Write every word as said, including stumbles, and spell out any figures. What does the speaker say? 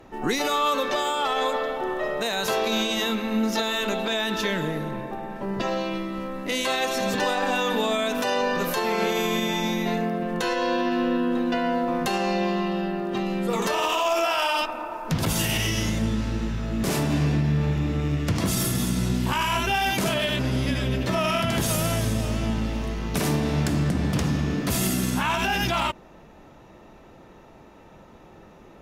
Read all about their schemes and adventuring. Yes, it's well worth the fee. So roll up steam. How they break the universe. How they drop.